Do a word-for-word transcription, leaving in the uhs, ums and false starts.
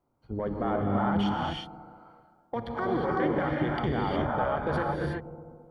Vagy bármi mást? Ott már volt egy játék kínálat, tehát ezek...